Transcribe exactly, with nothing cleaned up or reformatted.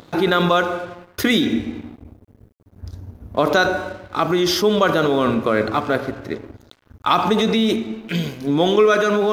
lucky number three, অর্থাৎ আপনি সোমবার জন্মগ্রহণ করেন আপনার ক্ষেত্রে, আপনি যদি মঙ্গলবার জন্মগ্রহণ